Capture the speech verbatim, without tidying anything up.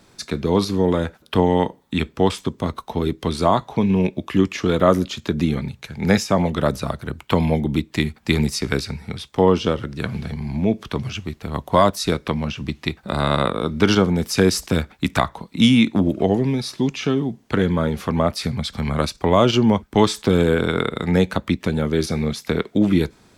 dozvole, to je postupak koji po zakonu uključuje različite dionike, ne samo Grad Zagreb. To mogu biti dionici vezani uz požar, gdje onda imamo M U P, to može biti evakuacija, to može biti a, državne ceste i tako. I u ovome slučaju, prema informacijama s kojima raspolažemo, postoje neka pitanja vezano s te uvjete